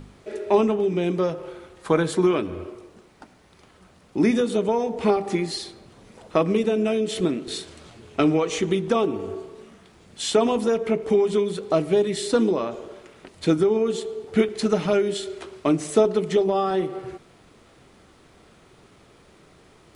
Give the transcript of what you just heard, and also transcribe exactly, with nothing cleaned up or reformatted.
Honourable Member for Esluan. Leaders of all parties have made announcements on what should be done. Some of their proposals are very similar to those put to the House on third of July